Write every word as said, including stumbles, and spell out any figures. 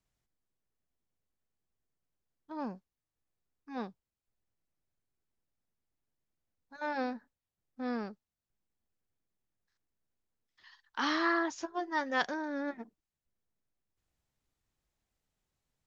うん、うん、うん、うん。ああ、そうなんだ。うん、うん。